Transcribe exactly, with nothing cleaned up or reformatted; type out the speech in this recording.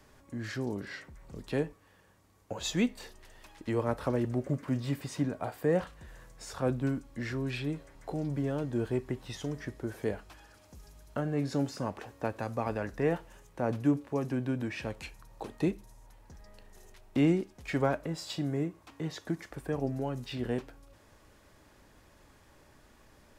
jauge. Ok. Ensuite, il y aura un travail beaucoup plus difficile à faire, ce sera de jauger combien de répétitions tu peux faire. Un exemple simple, tu as ta barre d'haltère, tu as deux poids de deux de chaque côté et tu vas estimer est-ce que tu peux faire au moins dix reps.